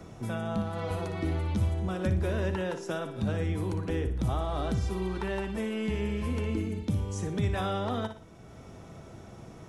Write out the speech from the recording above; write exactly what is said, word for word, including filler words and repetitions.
മലങ്കര സഭയുടെ ഭാസുരനെ സെമിനാർ